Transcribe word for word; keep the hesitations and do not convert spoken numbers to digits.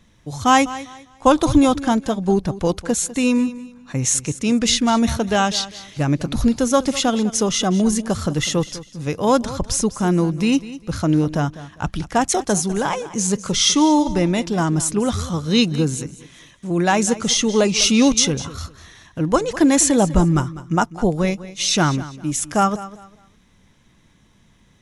הוא חי, כל תוכניות כאן תרבות, הפודקאסטים, העסקטים בשמה מחדש, גם את התוכנית הזאת אפשר למצוא שם, מוזיקה חדשות ועוד, חפשו כאן אודי בחנויות האפליקציות, אז אולי זה קשור באמת למסלול החריג הזה, ואולי זה קשור לאישיות שלך. אבל בואי ניכנס אל הבמה, מה קורה שם, והזכרת